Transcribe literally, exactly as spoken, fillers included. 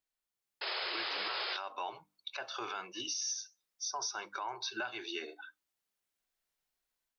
Rue du Margraban, quatre-vingt-dix, cent cinquante La Rivière